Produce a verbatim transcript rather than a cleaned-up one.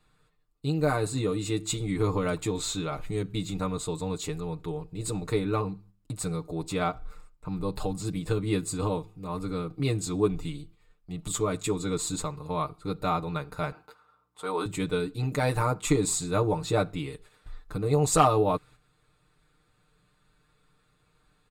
应该还是有一些鲸鱼会回来救市啦，因为毕竟他们手中的钱这么多，你怎么可以让一整个国家他们都投资比特币了之后，然后这个面子问题你不出来救这个市场的话，这个大家都难看。所以我是觉得应该它确实它往下跌，可能用萨尔瓦